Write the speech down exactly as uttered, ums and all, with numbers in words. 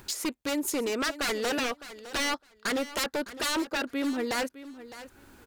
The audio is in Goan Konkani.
सिप्पीन सिनेमा काडलेलो तो आनी तातूंत काम करपी म्हणल्यार